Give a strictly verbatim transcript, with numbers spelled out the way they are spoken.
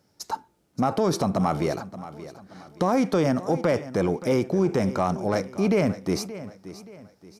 Mä toistan tämän vielä. Taitojen opettelu ei kuitenkaan ole identtistä.